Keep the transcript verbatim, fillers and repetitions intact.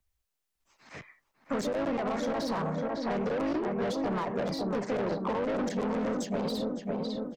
Poseu llavors la sang, ratlleu-hi les tomates i feu-ho coure uns vint minuts més.